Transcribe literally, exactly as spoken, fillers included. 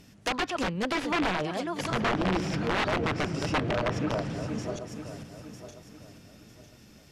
Та батьки не дозволяють.